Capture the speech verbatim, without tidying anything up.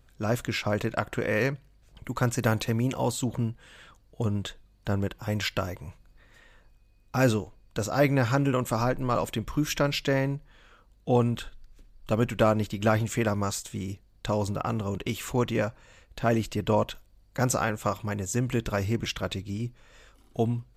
live geschaltet aktuell. Du kannst dir da einen Termin aussuchen und dann mit einsteigen. Also, das eigene Handeln und Verhalten mal auf den Prüfstand stellen und damit du da nicht die gleichen Fehler machst wie tausende andere und ich vor dir, teile ich dir dort ganz einfach meine simple Drei-Hebel-Strategie, um